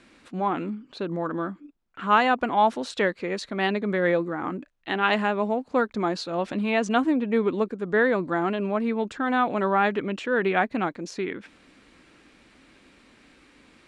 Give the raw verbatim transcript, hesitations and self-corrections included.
"One," said Mortimer, "high up an awful staircase commanding a burial ground, and I have a whole clerk to myself, and he has nothing to do but look at the burial ground, and what he will turn out when arrived at maturity I cannot conceive."